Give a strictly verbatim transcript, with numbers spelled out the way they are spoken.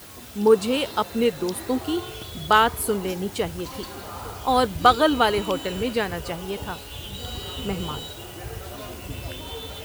मुझे अपने दोस्तों की बात सुन लेनी चाहिए थी और बगल वाले होटल में जाना चाहिए था। मेहमान।